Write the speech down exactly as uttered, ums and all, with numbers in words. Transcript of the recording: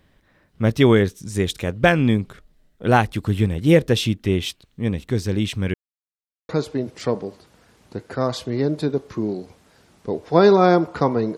mert jó érzést kelt bennünk, látjuk, hogy jön egy értesítést, jön egy közeli ismerő. Has been troubled to cast me into the pool, but while I am coming,